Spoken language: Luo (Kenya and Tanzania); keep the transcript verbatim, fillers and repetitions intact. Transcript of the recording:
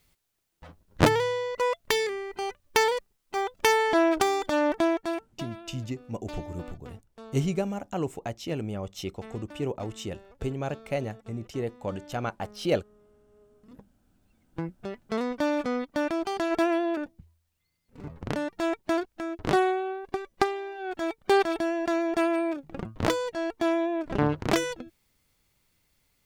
Tije ma opogore opogore. E higa mar alufu achiel mia ochiko kod piero auchiel, piny mar Kenya ne nitiere kod chama achiel